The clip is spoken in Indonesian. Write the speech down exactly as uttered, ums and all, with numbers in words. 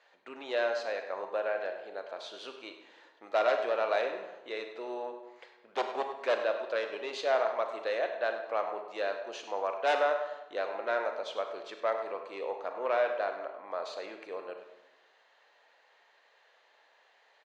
dunia Saya Kahobara dan Hinata Suzuki. Sementara juara lain yaitu debut ganda putra Indonesia Rahmat Hidayat dan Pramudia Kusumawardana yang menang atas wakil Jepang Hiroki Okamura dan Masayuki Ono.